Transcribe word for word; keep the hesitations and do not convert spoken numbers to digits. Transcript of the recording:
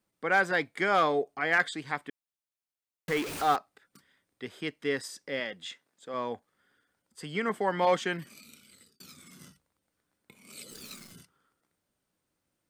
But as I go, I actually have to pay up to hit this edge. So it's a uniform motion.